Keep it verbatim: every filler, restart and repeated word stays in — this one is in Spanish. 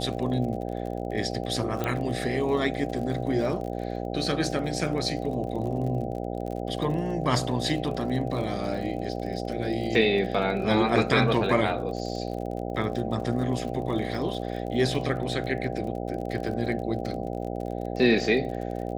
se ponen este, pues a ladrar muy feo, hay que tener cuidado. Entonces a veces también salgo así como con un, pues con un bastoncito también para este, estar ahí sí, para no al, al tanto, para, para te, mantenerlos un poco alejados, y es otra cosa que hay que, te, que tener en cuenta, ¿no? Sí, sí.